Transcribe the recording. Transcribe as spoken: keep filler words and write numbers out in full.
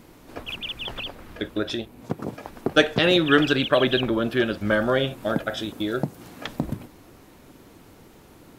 Like glitchy. Like any rooms that he probably didn't go into in his memory aren't actually here.